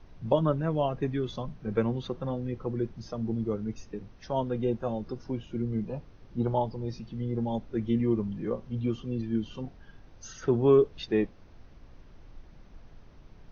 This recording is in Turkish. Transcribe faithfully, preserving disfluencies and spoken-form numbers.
Bana ne vaat ediyorsan ve ben onu satın almayı kabul ettiysem bunu görmek isterim. Şu anda G T A altı full sürümüyle yirmi altı Mayıs iki bin yirmi altıda geliyorum diyor. Videosunu izliyorsun. Sıvı işte